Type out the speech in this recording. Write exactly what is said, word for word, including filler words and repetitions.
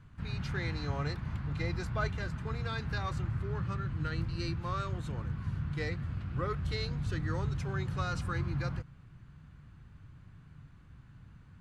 speed tranny on it. Okay, this bike has twenty-nine thousand four hundred ninety-eight miles on it. Okay, Road King, so you're on the touring class frame. You've got the